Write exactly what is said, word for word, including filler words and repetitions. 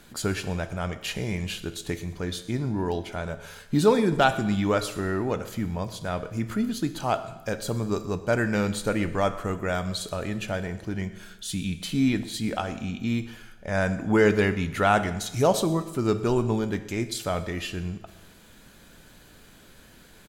social and economic change that's taking place in rural China. He's only been back in the U S for, what, a few months now, but he previously taught at some of the, the better-known study abroad programs uh, in China, including C E T and C I E E, and Where There Be Dragons. He also worked for the Bill and Melinda Gates Foundation.